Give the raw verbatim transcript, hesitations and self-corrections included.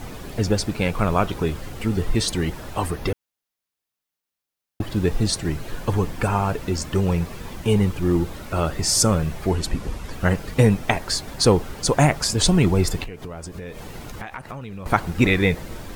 as best we can chronologically through the history of redemption, through the history of what God is doing in and through uh, his son for his people, right? And Acts. So, so Acts, there's so many ways to characterize it that I, I don't even know if I can get it in